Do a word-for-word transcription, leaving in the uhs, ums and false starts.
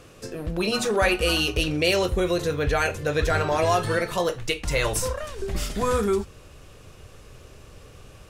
We need to write a, a male equivalent to the vagina, the vagina monologues. We're gonna call it Dick Tales. Woohoo.